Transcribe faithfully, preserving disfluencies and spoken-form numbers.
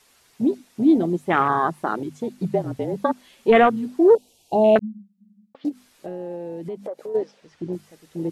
Oui, oui, non, mais c'est un c'est un métier hyper intéressant et alors du coup, hem, heu, d'être tatoueuse parce que donc ça peut tomber